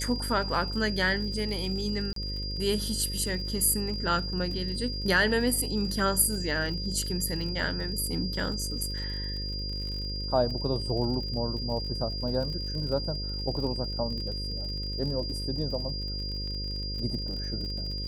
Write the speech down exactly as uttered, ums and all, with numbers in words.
çok farklı, aklına gelmeyeceğine eminim diye hiçbir şey kesinlikle aklıma gelecek. Gelmemesi imkansız yani. Hiç kimsenin gelmemesi imkansız. Hayır, bu kadar zorluk morluk muhabbeti aklına gelmeyecek. Çünkü zaten o kadar uzak kalmayacaksın yani. Emin ol, istediğin zaman gidip görüşürüz yani.